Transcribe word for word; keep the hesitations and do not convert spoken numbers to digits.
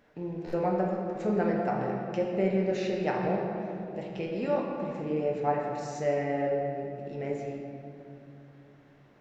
Mm, domanda fo- fondamentale, che periodo scegliamo? Perché io preferirei fare forse mm, i mesi